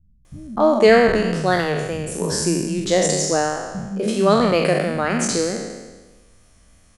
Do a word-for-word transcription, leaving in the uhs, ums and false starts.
Oh, there will be plenty of things that will suit you just as well, if you only make up your minds to it.